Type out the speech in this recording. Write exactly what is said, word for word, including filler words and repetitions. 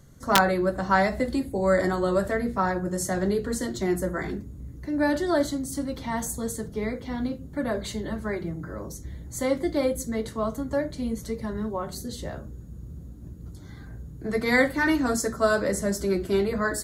Cloudy with a high of fifty-four and a low of thirty-five with a seventy percent chance of rain. Congratulations to the cast list of Garrett County production of Radium Girls. Save the dates May twelfth and thirteenth to come and watch the show. The Garrett County Hosta Club is hosting a Candy Hearts